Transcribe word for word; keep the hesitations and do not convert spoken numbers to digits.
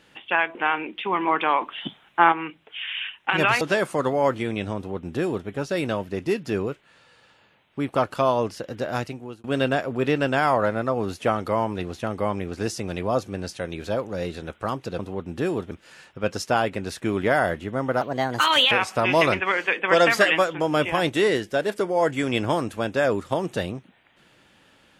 stag than two or more dogs. Um, and yeah, I, so therefore the ward union hunter wouldn't do it, because they know if they did do it, we've got calls, I think it was within an, within an hour, and I know it was John Gormley, was John Gormley was listening when he was minister, and he was outraged, and it prompted him to wouldn't do it, about the stag in the schoolyard. You remember that one down in oh, yeah. Starmullen? There were, there were but, saying, but, but my yeah. point is that if the ward union hunt went out hunting,